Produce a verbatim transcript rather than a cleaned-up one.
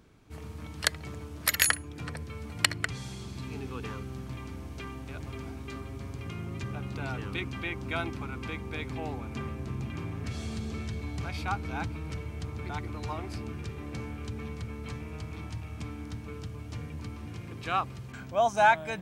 It's gonna go down. Yep. That uh, big, big gun put a big, big hole in it. Nice shot, Zach. Back of the lungs. Good job. Well, Zach, good.